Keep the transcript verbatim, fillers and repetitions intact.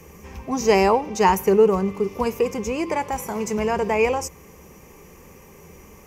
Um gel de ácido hialurônico com efeito de hidratação e de melhora da elasticidade.